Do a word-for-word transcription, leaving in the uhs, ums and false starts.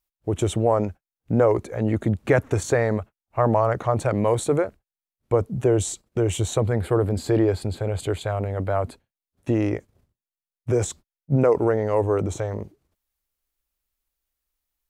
with just one note, and you could get the same harmonic content most of it, but there's there's just something sort of insidious and sinister sounding about the this note ringing over the same